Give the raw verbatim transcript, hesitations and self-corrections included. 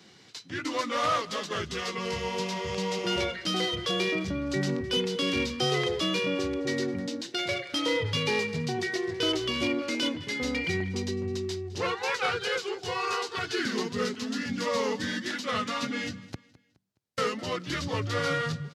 Gidwana kakajalo. Wamona Jesu koro kajiyo betu winjo gigita nani. Moti kote.